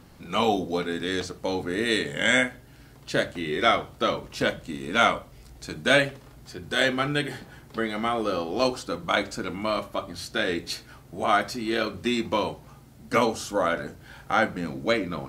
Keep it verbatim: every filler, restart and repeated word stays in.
know what it is up over here, eh? Check it out, though. Check it out. Today, today, my nigga, bringing my little Loaster bike to the motherfucking stage. Y T L Debo, Ghost Rider. I've been waiting on